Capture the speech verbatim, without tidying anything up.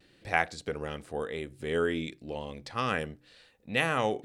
PACT has been around for a very long time. Now,